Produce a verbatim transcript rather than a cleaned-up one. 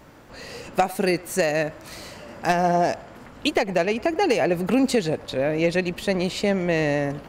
w Afryce i tak dalej, i tak dalej. Ale w gruncie rzeczy, jeżeli przeniesiemy